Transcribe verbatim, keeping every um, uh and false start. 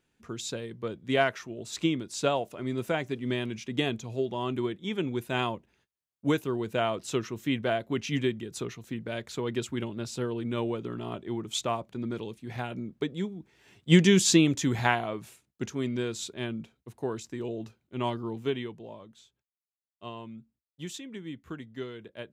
per se, but the actual scheme itself. I mean, the fact that you managed, again, to hold on to it, even without, with or without social feedback, which you did get social feedback, so I guess we don't necessarily know whether or not it would have stopped in the middle if you hadn't. But you, you do seem to have, between this and, of course, the old inaugural video blogs, um, you seem to be pretty good at